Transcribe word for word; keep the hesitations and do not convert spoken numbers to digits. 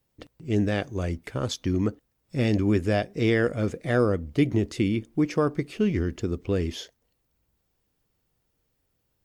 in that light costume, and with that air of Arab dignity which are peculiar to the place.